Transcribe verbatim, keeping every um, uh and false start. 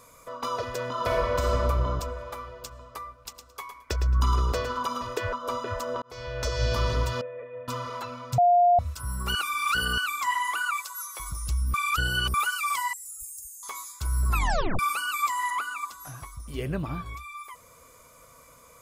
என்னம்மா?